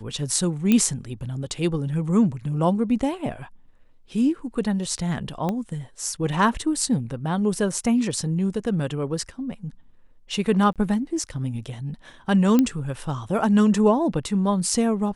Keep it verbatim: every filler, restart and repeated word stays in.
which had so recently been on the table in her room would no longer be there. He who could understand all this would have to assume that Mademoiselle Stangerson knew that the murderer was coming. She could not prevent his coming again, unknown to her father, unknown to all but to Monsieur Robert.